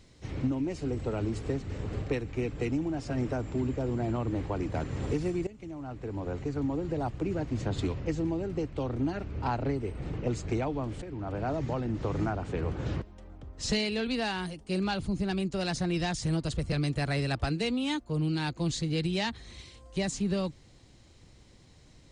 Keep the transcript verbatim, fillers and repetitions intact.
només electoralistes, perquè tenim una sanitat pública d'una enorme qualitat. És evident que hi ha un altre model, que és el model de la privatització. És el model de tornar arrere. Els que ja ho van fer una vegada volen tornar a fer-ho. Se le olvida que el mal funcionamiento de la sanidad se nota especialmente a raíz de la pandemia, con una consellería que ha sido